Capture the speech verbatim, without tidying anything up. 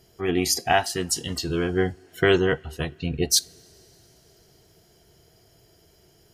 released acids into the river, further affecting its